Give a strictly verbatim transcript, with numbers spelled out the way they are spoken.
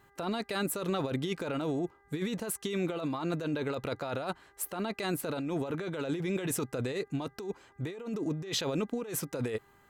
ಸ್ತನ ಕ್ಯಾನ್ಸರ್ನ ವರ್ಗೀಕರಣವು ವಿವಿಧ ಸ್ಕೀಮ್ಗಳ ಮಾನದಂಡಗಳ ಪ್ರಕಾರ ಸ್ತನ ಕ್ಯಾನ್ಸರ್ ಅನ್ನು ವರ್ಗಗಳಲ್ಲಿ ವಿಂಗಡಿಸುತ್ತದೆ ಮತ್ತು ಬೇರೊಂದು ಉದ್ದೇಶವನ್ನು ಪೂರೈಸುತ್ತದೆ.